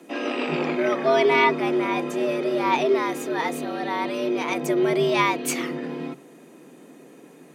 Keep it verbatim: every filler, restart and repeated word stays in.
Roƙona ga Najeriya, ina so a saurare ni a ji muryata.